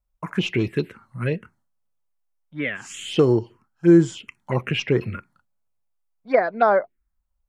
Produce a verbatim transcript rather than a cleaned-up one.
orchestrated, right? Yeah. So who's orchestrating it? Yeah, no,